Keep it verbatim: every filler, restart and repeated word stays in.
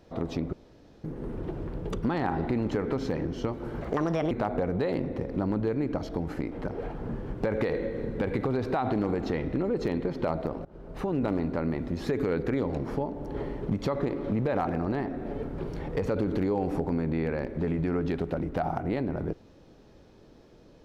quattro cinque. Ma è anche in un certo senso la modernità perdente, la modernità sconfitta. Perché? Perché cos'è stato il Novecento? Il Novecento è stato fondamentalmente il secolo del trionfo di ciò che liberale non è. È stato il trionfo, come dire, delle ideologie totalitarie nella